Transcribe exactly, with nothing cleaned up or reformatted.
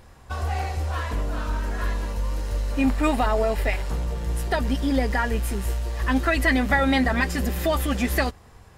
Improve our welfare, stop the illegalities, and create an environment that matches the falsehood you sell.